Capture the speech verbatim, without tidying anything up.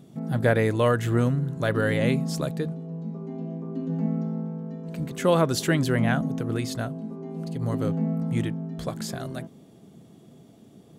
I've got a large room, library A, selected. You can control how the strings ring out with the release knob to get more of a muted pluck sound like